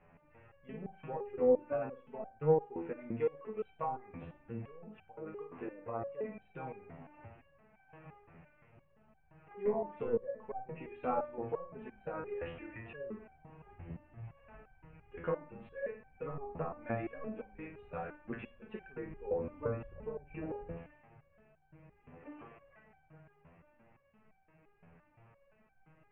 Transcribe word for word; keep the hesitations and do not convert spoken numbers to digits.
You must watch those famous black notebook and guilt for the spies, and don't spoil a good day by getting stoned. You also get quite a few sizable weapons inside the S U V too. To compensate, there aren't that many guns on the inside, which is particularly important when it's the first fuel.